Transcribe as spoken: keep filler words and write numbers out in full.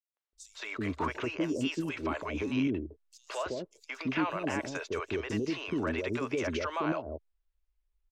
so you can quickly and easily find what you need. Plus, you can count on access to a committed team ready to go the extra mile.